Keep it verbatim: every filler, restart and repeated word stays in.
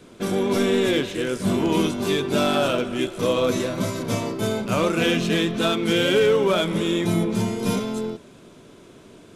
Foi Jesus te dá vitória, não rejeita meu amigo.